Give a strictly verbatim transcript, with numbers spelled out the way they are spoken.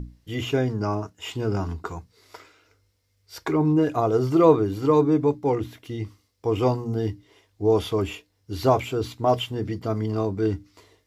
Dzisiaj na śniadanko. Skromny, ale zdrowy. Zdrowy, bo polski, porządny łosoś. Zawsze smaczny, witaminowy.